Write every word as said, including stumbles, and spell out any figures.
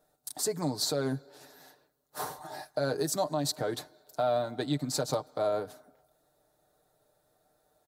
signals. So uh, it's not nice code, uh, but you can set up uh,